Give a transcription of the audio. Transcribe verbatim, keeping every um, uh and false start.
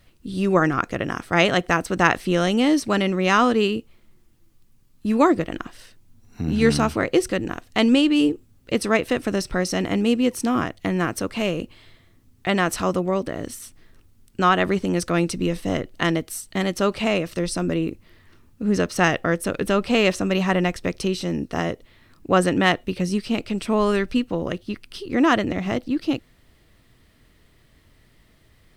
you are not good enough, right? Like that's what that feeling is, when in reality, you are good enough. Mm-hmm. Your software is good enough. And maybe it's a right fit for this person and maybe it's not. And that's okay. And that's how the world is. Not everything is going to be a fit. And it's and it's okay if there's somebody who's upset, or it's it's okay if somebody had an expectation that wasn't met, because you can't control other people. Like you, you're not in their head. You can't.